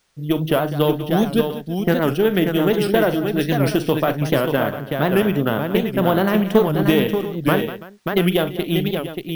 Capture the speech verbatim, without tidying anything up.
مدیوم جذاب بود که راجع به مدیوم بیشتر از اون که میشه صحبت می‌کردن. من نمیدونم، احتمالاً همینطور بوده. من من نمیگم که این